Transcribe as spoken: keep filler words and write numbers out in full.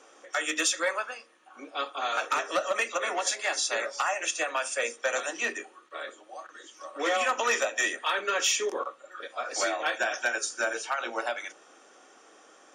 Are you disagreeing with me? Uh, uh, I, let, let me let me once again say yes. I understand my faith better than you do. Right. Well, you don't believe that, do you? I'm not sure. Uh, see, well, I, that, that, is, that is hardly worth having a